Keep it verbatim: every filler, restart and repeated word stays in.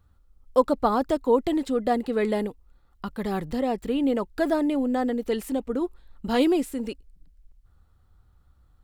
ఒక పాత కోటను చూడ్డానికి వెళ్ళాను, అక్కడ అర్ధరాత్రి నేనొక్కదాన్నే ఉన్నానని తెలిసినప్పుడు భయమేసింది.